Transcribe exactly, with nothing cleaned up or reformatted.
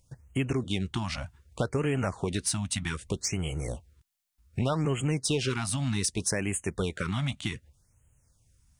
И другим тоже, которые находятся у тебя в подчинении. Нам нужны те же разумные специалисты по экономике